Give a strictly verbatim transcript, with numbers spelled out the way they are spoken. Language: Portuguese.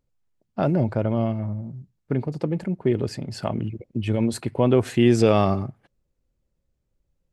Ah, não, cara, uma- por enquanto tá bem tranquilo, assim, sabe? Digamos que quando eu fiz a,